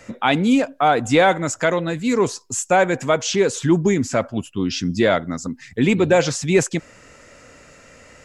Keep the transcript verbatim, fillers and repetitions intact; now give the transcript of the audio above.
Они а, диагноз коронавирус ставят вообще с любым сопутствующим диагнозом, либо даже с веским